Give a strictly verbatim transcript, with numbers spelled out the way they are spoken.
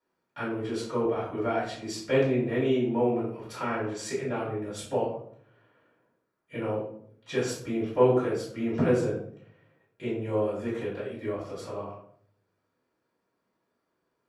and we just go back without actually spending any moment of time just sitting down in your spot, you know, just being focused, being present in your dhikr that you do after salah.